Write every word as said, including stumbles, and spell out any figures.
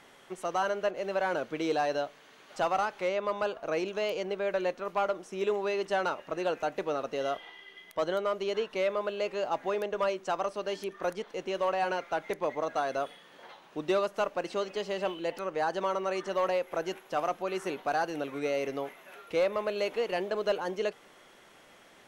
സദാനന്ദൻ എന്നിവരാണ് പിടിയിലായത്. Chavara, K M M L, railway എന്നിവയുടെ ലെറ്റർ പാഡും സീലും ഉപയോഗിച്ചാണ് പ്രതികൾ തട്ടിപ്പ് നടത്തിയത്. പതിനൊന്നാം തീയതി കെ എം എം എല്ലിലേക്ക് അപ്പോയിന്റ്മെന്റുമായി ചവറ സ്വദേശി പ്രജിത്ത് എത്തിയതോടെയാണ് തട്ടിപ്പ് പുറത്തായത്. ഉദ്യോഗസ്ഥർ പരിശോധിച്ച ശേഷം ലെറ്റർ വ്യാജമാണെന്നറിയിച്ചതോടെ പ്രജിത്ത് ചവറ പോലീസിൽ പരാതി നൽകുകയായിരുന്നു. കെ എം എം എല്ലിലേക്ക് രണ്ട് മുതൽ അഞ്ച് ലക്ഷം